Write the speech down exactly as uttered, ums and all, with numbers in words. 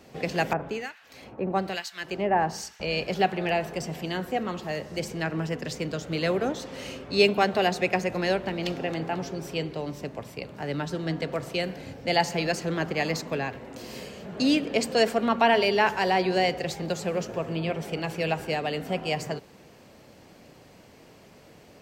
que es la partida. En cuanto a las matineras, eh, es la primera vez que se financian, vamos a destinar más de trescientos mil euros. Y en cuanto a las becas de comedor, también incrementamos un ciento once por ciento, además de un veinte por ciento de las ayudas al material escolar. Y esto de forma paralela a la ayuda de trescientos euros por niño recién nacido en la Ciudad de Valencia, que ya está